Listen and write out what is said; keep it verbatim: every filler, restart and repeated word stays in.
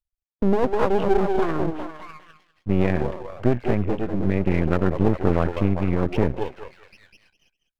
No polyhedral sounds. The end. Good thing he didn't make another blooper like T V or Kids.